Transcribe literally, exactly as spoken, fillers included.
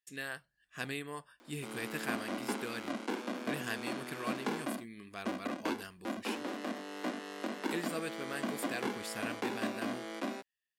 نه همه ما یه حکایت غم انگیز داریم، ولی همه ما که راه نمیافتیم این برام برای آدم بکشیم. الیزابت به من گفت در رو پشت سرم ببندم و